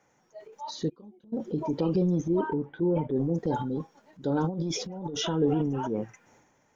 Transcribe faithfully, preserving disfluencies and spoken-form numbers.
Ce canton était organisé autour de Monthermé dans l'arrondissement de Charleville-Mézières.